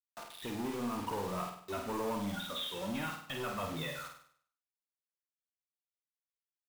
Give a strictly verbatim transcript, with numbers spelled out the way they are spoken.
seguirono ancora la Polonia-Sassonia e la Baviera.